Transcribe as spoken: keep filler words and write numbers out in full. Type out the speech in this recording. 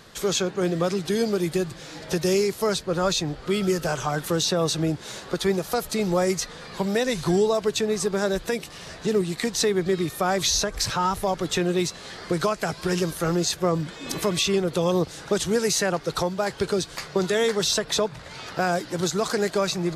For it round the middle, doing what he did today first, but Ocean, we made that hard for ourselves. I mean, between the fifteen wides, how many goal opportunities have we had? I think, you know, you could say with maybe five, six half opportunities. We got that brilliant finish from from Shane O'Donnell, which really set up the comeback, because when Derry were six up, uh, it was looking like Ocean